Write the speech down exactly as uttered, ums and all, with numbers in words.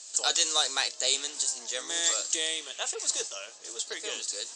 I didn't like Matt Damon just in general. Matt but Damon. That film was good though. It was pretty good. It was good.